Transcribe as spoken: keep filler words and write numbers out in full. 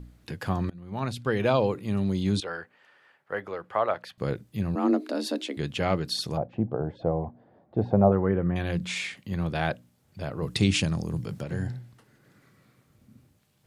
to come, and we want to spray it out, you know, and we use our regular products, but, you know, Roundup does such a good job. It's a lot cheaper. So just another way to manage, you know, that, that rotation a little bit better.